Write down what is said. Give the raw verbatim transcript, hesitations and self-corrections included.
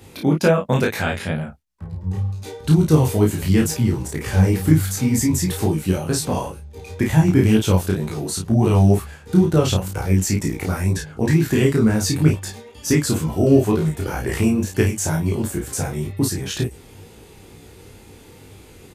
Uta und der Kai kennen. Die Uta fünfundvierzig und der Kai fünfzig sind seit fünf Jahren ein Paar. Der Kai bewirtschaftet einen grossen Bauernhof, die Uta arbeitet Teilzeit in der Gemeinde und hilft regelmäßig mit. Sei es auf dem Hof oder mit den beiden Kindern, dreizehn und fünfzehn, aus erster